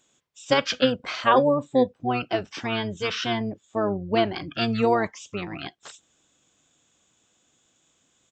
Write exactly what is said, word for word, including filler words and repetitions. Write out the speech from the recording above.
such a powerful point of transition for women in your experience?